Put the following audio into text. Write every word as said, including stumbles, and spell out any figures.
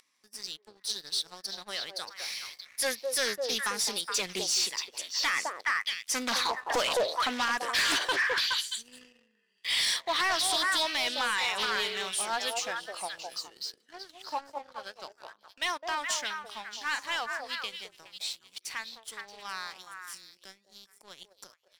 自己布置的时候，真的会有一种这这地方是你建立起来的，但真的好贵，他妈的！我还有书桌没买，我也没有书桌，它是全空的，是不是？它是空空的那种吧？没有到全空，它它有附一点点东西，餐桌啊、椅子跟衣柜一个，